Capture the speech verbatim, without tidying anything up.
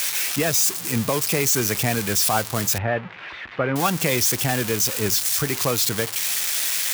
Yes, in both cases, a candidate is five points ahead. But in one case, the candidate is, is pretty close to victory.